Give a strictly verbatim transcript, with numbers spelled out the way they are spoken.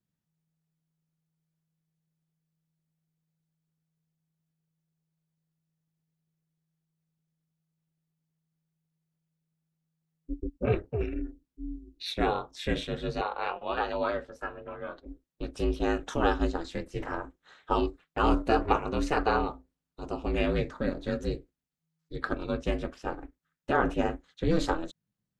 是啊，确实是这样。哎，我感觉我也是三分钟热度。就今天突然很想学吉他，然后然后在网上都下单了，然后到后面又给退了，觉得自己也可能都坚持不下来。第二天就又想着